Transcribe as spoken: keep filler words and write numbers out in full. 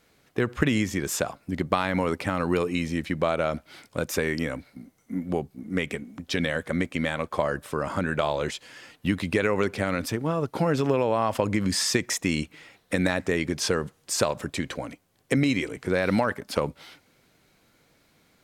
They're pretty easy to sell. You could buy them over the counter real easy. If you bought a, let's say, you know, we'll make it generic, a Mickey Mantle card for one hundred dollars. You could get it over the counter and say, well, the corner's a little off. I'll give you sixty. And that day you could serve, sell it for two twenty immediately because I had a market. So